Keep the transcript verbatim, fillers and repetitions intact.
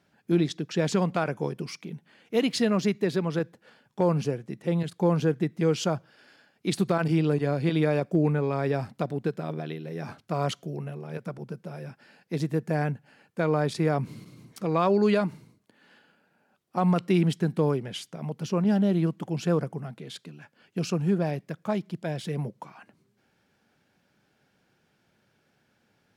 ylistyksiä, se on tarkoituskin. Erikseen on sitten semmoiset konsertit, hengelliset konsertit, joissa istutaan hiljaa, hiljaa ja kuunnellaan ja taputetaan välillä ja taas kuunnellaan ja taputetaan ja esitetään tällaisia lauluja ammatti-ihmisten toimesta, mutta se on ihan eri juttu kuin seurakunnan keskellä, jos on hyvä, että kaikki pääsee mukaan.